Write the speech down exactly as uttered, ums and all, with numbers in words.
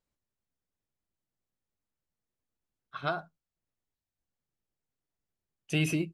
Ajá. Sí, sí.